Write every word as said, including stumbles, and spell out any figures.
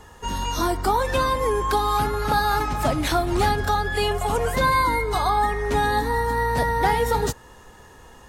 Hỏi có nhân con mang phần hồng nhan con tim vốn vỡ ngọn ngào. Tận đáy vòng